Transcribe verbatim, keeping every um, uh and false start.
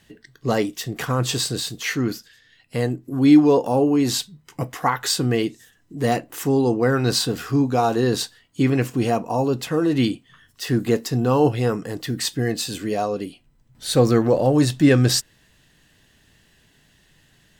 light and consciousness and truth. And we will always approximate that full awareness of who God is, even if we have all eternity to get to know him and to experience his reality. So there will always be a mistake.